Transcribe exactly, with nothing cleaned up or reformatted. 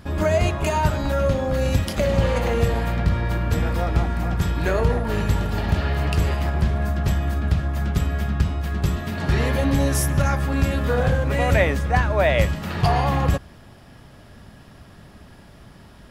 That way.